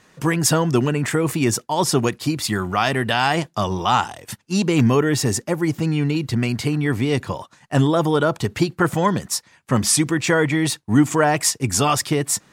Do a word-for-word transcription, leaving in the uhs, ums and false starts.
Brings home the winning trophy is also what keeps your ride or die alive. eBay Motors has everything you need to maintain your vehicle and level it up to peak performance. From superchargers, roof racks, exhaust kits,